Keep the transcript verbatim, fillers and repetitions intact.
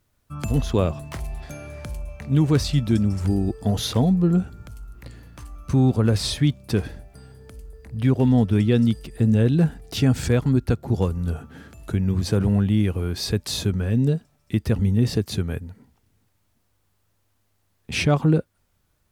Bonsoir. Nous voici de nouveau ensemble pour la suite du roman de Yannick Haenel, Tiens ferme ta couronne, que nous allons lire cette semaine et terminer cette semaine. Charles